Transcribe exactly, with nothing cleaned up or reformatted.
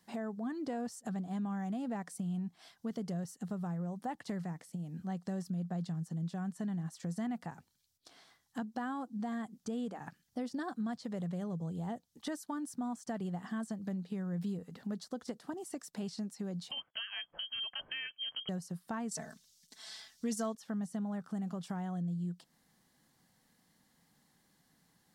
Pair one dose of an mRNA vaccine with a dose of a viral vector vaccine, like those made by Johnson and Johnson and AstraZeneca. About that data, there's not much of it available yet, just one small study that hasn't been peer-reviewed, which looked at twenty-six patients who had a dose of Pfizer. Results from a similar clinical trial in the U K